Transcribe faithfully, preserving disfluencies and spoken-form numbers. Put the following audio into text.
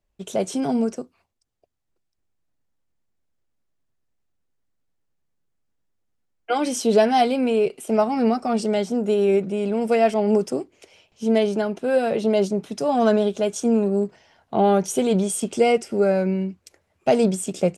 Amérique latine en moto. Non, j'y suis jamais allée, mais c'est marrant, mais moi, quand j'imagine des, des longs voyages en moto, j'imagine un peu, euh, j'imagine plutôt en Amérique latine ou en, tu sais, les bicyclettes ou, euh, pas les bicyclettes.